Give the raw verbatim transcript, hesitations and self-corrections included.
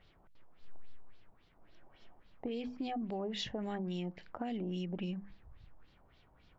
песня больше монет колибри